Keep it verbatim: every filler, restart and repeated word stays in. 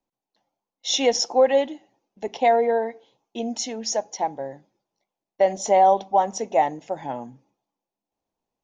She escorted the carrier into September, then sailed once again for home.